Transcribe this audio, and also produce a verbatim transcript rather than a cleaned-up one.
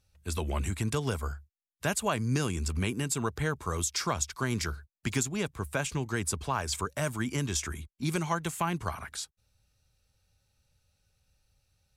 is the one who can deliver. That's why millions of maintenance and repair pros trust Grainger, because we have professional-grade supplies for every industry, even hard-to-find products.